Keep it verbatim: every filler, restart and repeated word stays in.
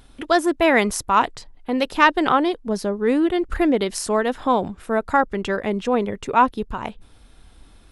It was a barren spot, and the cabin on it was a rude and primitive sort of home for a carpenter and joiner to occupy.